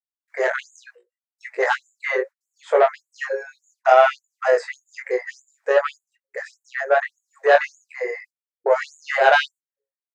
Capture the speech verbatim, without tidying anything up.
que, que, que solamente él va a decir que este tema que se tiene que puede llegar a